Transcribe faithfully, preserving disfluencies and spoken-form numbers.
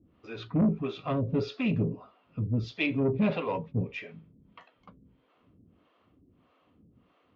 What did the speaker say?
This group was Arthur Spiegel of the Spiegel Catalog fortune.